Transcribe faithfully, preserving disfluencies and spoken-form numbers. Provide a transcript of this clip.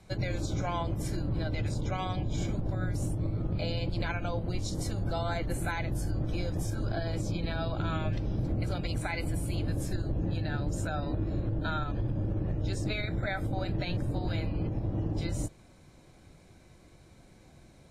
but they're the strong two. You know, they're the strong troopers, and, you know, I don't know which two God decided to give to us, you know. Um, it's going to be exciting to see the two, you know. So, um, just very prayerful and thankful, and just